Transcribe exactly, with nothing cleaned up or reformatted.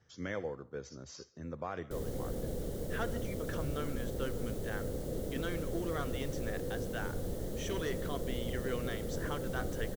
mail order business in the bodybuilding market. How did you become known as Doberman Dan? You're known all around the internet as that. Surely it can't be your real name, so how did that take